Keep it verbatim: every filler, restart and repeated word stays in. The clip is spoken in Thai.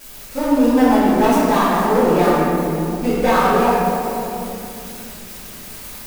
ช่วงนี้มันมาอยู่ราชการรู้หรือยังหยุดยาวด้วย